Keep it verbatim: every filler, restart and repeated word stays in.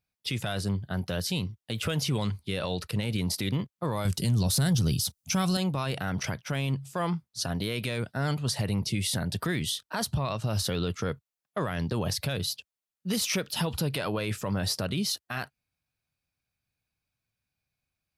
two thousand thirteen, a twenty-one-year-old Canadian student arrived in Los Angeles, traveling by Amtrak train from San Diego and was heading to Santa Cruz as part of her solo trip around the West Coast. This trip helped her get away from her studies at